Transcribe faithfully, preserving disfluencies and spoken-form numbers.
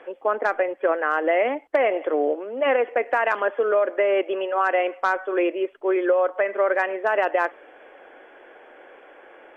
contravenționale pentru nerespectarea măsurilor de diminuare a impactului riscurilor, pentru organizarea de activități